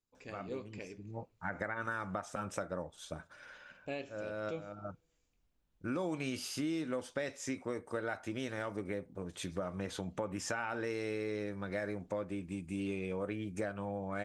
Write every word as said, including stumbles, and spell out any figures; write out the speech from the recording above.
Ok, Va ok, benissimo, a grana abbastanza grossa. perfetto. Eh, lo unisci, lo spezzi que- quell'attimino, è ovvio che boh, ci va messo un po' di sale, magari un po' di, di- di origano,